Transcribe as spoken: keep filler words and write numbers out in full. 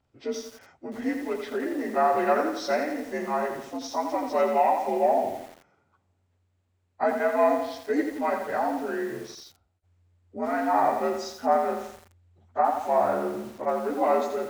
Just when people are treating me badly, I don't say anything. I sometimes I laugh along. I never speak my boundaries. When I have, it's kind of backfired, but I realized that